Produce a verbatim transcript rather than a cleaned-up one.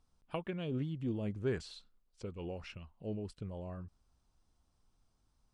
"How can I leave you like this?" said Alosha, almost in alarm.